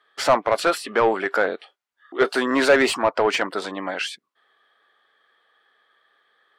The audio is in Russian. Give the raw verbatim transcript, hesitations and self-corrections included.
сам процесс тебя увлекает. Это независимо от того, чем ты занимаешься.